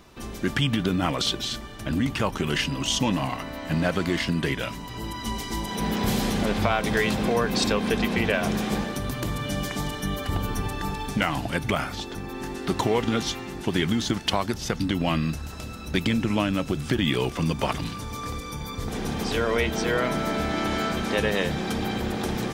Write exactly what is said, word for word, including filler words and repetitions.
repeated analysis, and recalculation of sonar and navigation data. With five degrees port, still fifty feet out. Now, at last, the coordinates for the elusive Target seventy-one begin to line up with video from the bottom. zero eight zero, dead ahead.